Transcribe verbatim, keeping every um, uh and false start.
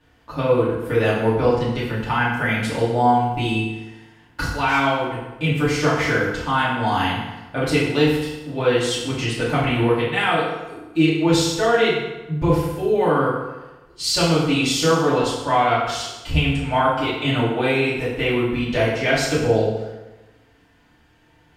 code for them or built in different time frames along the cloud infrastructure timeline. I would say Lyft was, which is the company you work at now, it was started before some of these serverless products came to market in a way that they would be digestible